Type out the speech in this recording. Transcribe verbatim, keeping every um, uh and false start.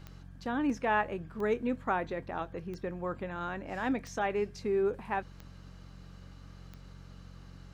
Johnny's got a great new project out that he's been working on, and I'm excited to have